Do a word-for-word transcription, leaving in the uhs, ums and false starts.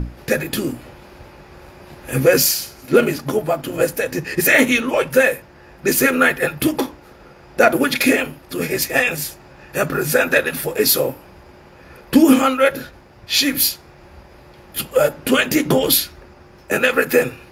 thirty-two. And verse, let me go back to verse thirty. He said, he lodged there the same night and took that which came to his hands and presented it for Esau. Two hundred sheep, uh, twenty goats, and everything.